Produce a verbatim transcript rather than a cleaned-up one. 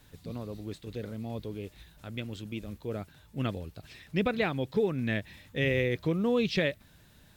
no? Dopo questo terremoto che abbiamo subito ancora una volta. Ne parliamo con, eh, con noi c'è